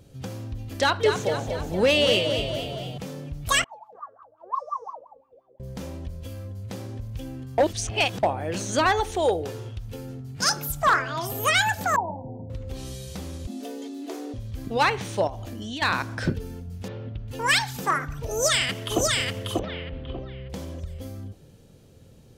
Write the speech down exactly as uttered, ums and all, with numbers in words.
W for whale. X for xylophone. X for xylophone. Y for yak. Y for yak, yak.